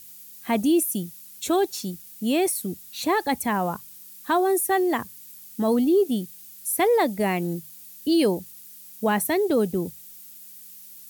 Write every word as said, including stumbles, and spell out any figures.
hadisi, coci, Yesu, shaƙatawa, hawan sallah, maulidi, sallar gani, iyo, wasan dodo.